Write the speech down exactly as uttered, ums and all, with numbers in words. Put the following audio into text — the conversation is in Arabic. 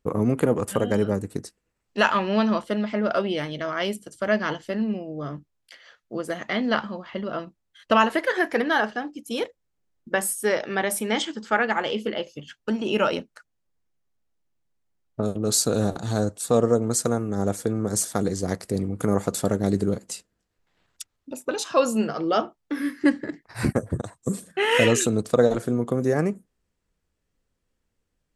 او ممكن ابقى اتفرج عليه آه. بعد كده. لا عموما هو فيلم حلو قوي، يعني لو عايز تتفرج على فيلم و... وزهقان، لا هو حلو قوي. طب على فكرة احنا اتكلمنا على افلام كتير، بس ما رسيناش هتتفرج على ايه في الاخر، قولي ايه رأيك. خلاص، آه، هتفرج مثلا على فيلم اسف على الازعاج تاني، ممكن اروح اتفرج عليه دلوقتي. بس بلاش حزن الله. خلاص نتفرج على فيلم كوميدي يعني.